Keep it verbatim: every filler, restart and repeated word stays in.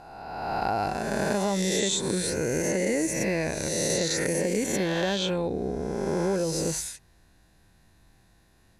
всяческое содействие, всяческое содействие, даже уволился с